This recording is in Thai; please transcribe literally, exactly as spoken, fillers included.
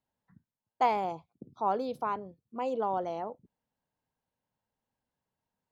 แต่ขอรีฟัน ไม่รอแล้ว